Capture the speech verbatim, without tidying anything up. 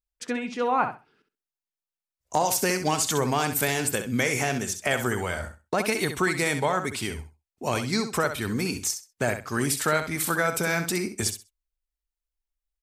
It's going to eat you alive. Allstate wants to remind fans that mayhem is everywhere, like at your pregame barbecue. While you prep your meats, that grease trap you forgot to empty is